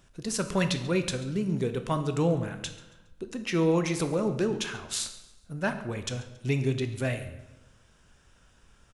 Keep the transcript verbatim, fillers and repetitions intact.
The disappointed waiter lingered upon the doormat, but the George is a well-built house, and that waiter lingered in vain.